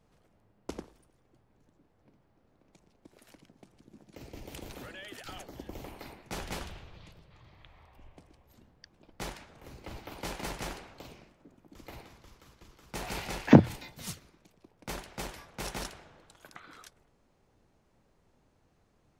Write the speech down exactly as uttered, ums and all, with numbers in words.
Grenade out.